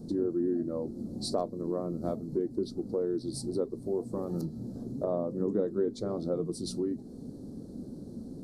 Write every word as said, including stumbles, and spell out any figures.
Year every year, you know, stopping the run and having big physical players is, is at the forefront, and uh, you know, we've got a great challenge ahead of us this week.